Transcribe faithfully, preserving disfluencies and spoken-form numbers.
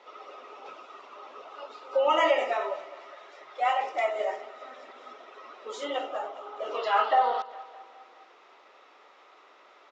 कौन है लड़का वो? क्या लगता है तेरा? कुछ नहीं लगता, तेरे को जानता है वो?